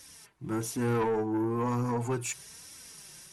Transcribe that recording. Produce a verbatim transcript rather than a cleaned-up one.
Ben c'est en, en voiture.